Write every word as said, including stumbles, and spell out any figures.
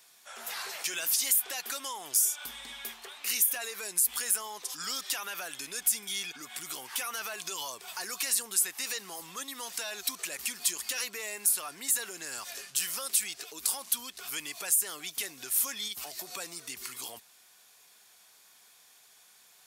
Que la fiesta commence! Crystal Events présente le carnaval de Notting Hill, le plus grand carnaval d'Europe. À l'occasion de cet événement monumental, toute la culture caribéenne sera mise à l'honneur. Du vingt-huit au trente août, venez passer un week-end de folie en compagnie des plus grands